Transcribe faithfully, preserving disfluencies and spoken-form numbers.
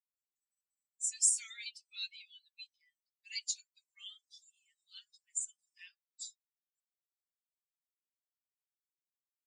So sorry to bother you on the weekend, but I took the wrong key and locked myself out.